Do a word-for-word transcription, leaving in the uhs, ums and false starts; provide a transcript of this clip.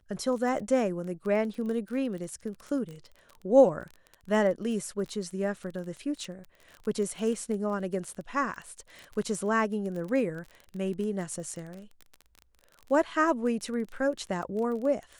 until that day when the grand human agreement is concluded, war, that at least which is the effort of the future, which is hastening on against the past, which is lagging in the rear, may be necessary. What have we to reproach that war with?